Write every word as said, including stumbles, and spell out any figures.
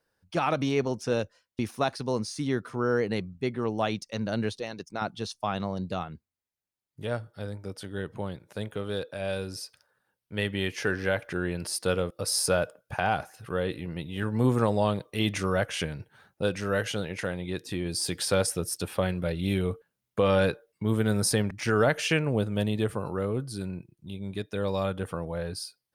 got to be able to be flexible and see your career in a bigger light and understand it's not just final and done. Yeah, I think that's a great point. Think of it as maybe a trajectory instead of a set path, right? You mean you're moving along a direction. That direction that you're trying to get to is success that's defined by you, but moving in the same direction with many different roads, and you can get there a lot of different ways.